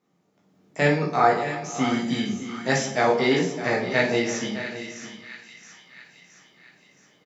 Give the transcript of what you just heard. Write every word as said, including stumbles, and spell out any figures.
M I C E S L A and N A C